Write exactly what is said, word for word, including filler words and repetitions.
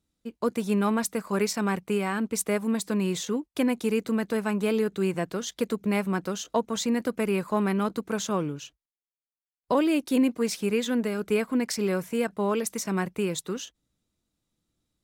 ότι γινόμαστε χωρίς αμαρτία αν πιστεύουμε στον Ιησού και να κηρύττουμε το Ευαγγέλιο του ύδατος και του πνεύματος όπως είναι το περιεχόμενό του προς όλους. Όλοι εκείνοι που ισχυρίζονται ότι έχουν εξηλαιωθεί από όλες τις αμαρτίες τους,